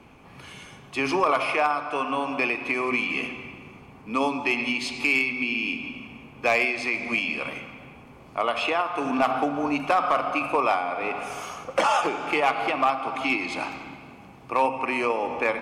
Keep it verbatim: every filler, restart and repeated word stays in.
Gesù ha lasciato non delle teorie, non degli schemi da eseguire, ha lasciato una comunità particolare che ha chiamato Chiesa, proprio perché